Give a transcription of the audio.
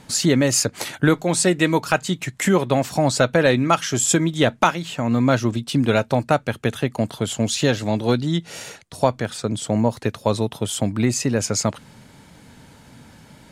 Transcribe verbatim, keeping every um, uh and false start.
C M S. Le Conseil démocratique kurde en France appelle à une marche ce midi à Paris en hommage aux victimes de l'attentat perpétré contre son siège vendredi. Trois personnes sont mortes et trois autres sont blessées. L'assassin